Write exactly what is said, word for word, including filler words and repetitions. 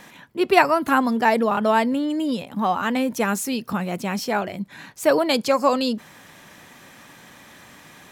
你不要讲头毛甲伊热热黏黏的吼，安尼真水，看起来真少年。所以阮会祝福你。